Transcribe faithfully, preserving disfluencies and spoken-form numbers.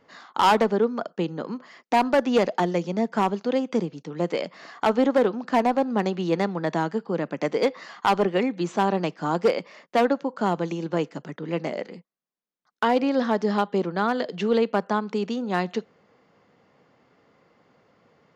ஆடவரும் பெண்ணும் தம்பதியர் அல்ல என காவல்துறை தெரிவித்துள்ளது. அவ்விருவரும் கணவன் மனைவி என முன்னதாக கூறப்பட்டது. அவர்கள் விசாரணைக்காக தடுப்பு காவலில் வைக்கப்பட்டுள்ளனர். ஐடில் ஹஜஹா பெருநாள் ஜூலை பத்தாம் தேதி ஞாயிற்று